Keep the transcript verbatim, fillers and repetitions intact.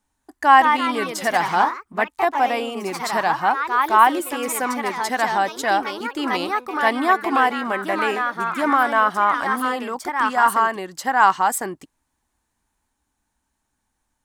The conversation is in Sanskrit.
कार्वी निर्झरः, वट्टपरै निर्झरः, कालिकेसम् निर्झरः च इतीमे कन्याकुमारी मण्डले विद्यमानाः अन्ये लोकप्रियाः निर्झराः सन्ति।